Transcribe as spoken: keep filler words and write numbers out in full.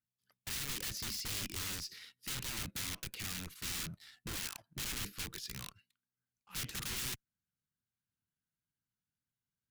the S E C is thinking about accounting fraud now? What are they focusing on? I totally